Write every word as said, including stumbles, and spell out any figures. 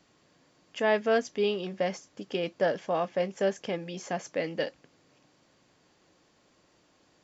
Drivers being investigated for offences can be suspended